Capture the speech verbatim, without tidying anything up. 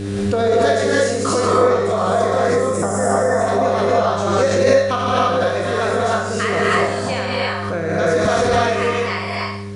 对，在现在情况下，对，对，还没有还没有完全，因为他他本来是让他是对，而且他现在。